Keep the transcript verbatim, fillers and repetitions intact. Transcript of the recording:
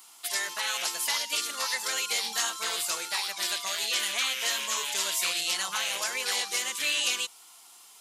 But the sanitation workers really didn't approve, so he packed up his accordion and had to move to a city in Ohio where he lived in a tree and he